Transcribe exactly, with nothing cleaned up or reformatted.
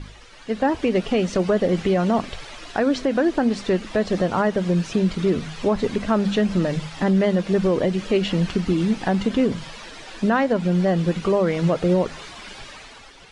If that be the case, or whether it be or not, I wish they both understood better than either of them seem to do, what it becomes gentlemen and men of liberal education to be and to do. Neither of them then would glory in what they ought